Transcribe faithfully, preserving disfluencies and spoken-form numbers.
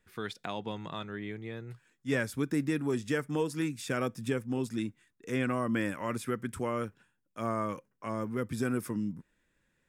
first album on Reunion. Yes, what they did was Jeff Mosley, shout out to Jeff Mosley, A and R man, artist repertoire uh, uh, representative from